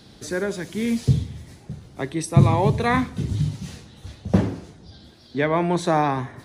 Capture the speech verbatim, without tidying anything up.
Ceras aquí. Aquí está la otra. Ya vamos a